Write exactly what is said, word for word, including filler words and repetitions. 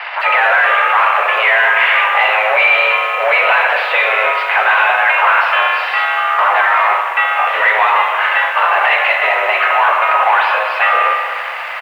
together brought them here, and we we let the students come out of their classes on their own free will, uh, that they can and they can work with the horses.